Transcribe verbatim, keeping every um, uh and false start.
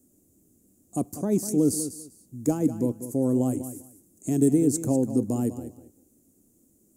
a priceless guidebook for life, and it is called the Bible.